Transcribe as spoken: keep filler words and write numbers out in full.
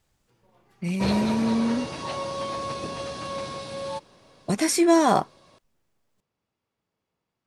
えー、私は、